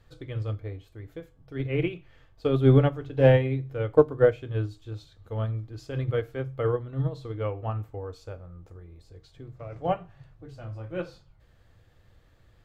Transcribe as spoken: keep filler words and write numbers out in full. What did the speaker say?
This begins on page three eighty. So as we went over today, the chord progression is just going descending by fifth by Roman numerals. So we go one, four, seven, three, six, two, five, one, which sounds like this.